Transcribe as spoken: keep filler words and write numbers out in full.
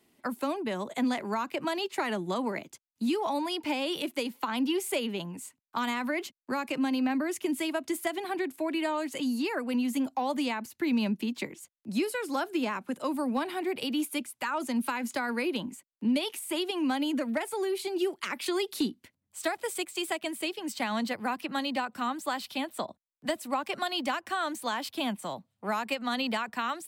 or phone bill and let Rocket Money try to lower it. You only pay if they find you savings. On average, Rocket Money members can save up to seven hundred forty dollars a year when using all the app's premium features. Users love the app with over one hundred eighty-six thousand five-star ratings. Make saving money the resolution you actually keep. Start the sixty-second savings challenge at rocketmoney.com slash cancel. That's rocketmoney.com slash cancel. rocketmoney.com